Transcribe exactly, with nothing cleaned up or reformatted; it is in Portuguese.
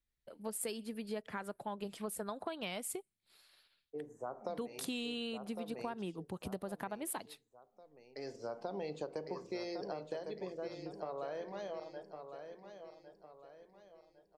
você ir dividir a casa com alguém que você não conhece do Exatamente, que dividir com um exatamente, amigo, porque depois acaba a exatamente, amizade. exatamente, exatamente. Até porque exatamente, até a até porque liberdade de exatamente, falar é até maior, porque né? até a liberdade de falar é maior, né?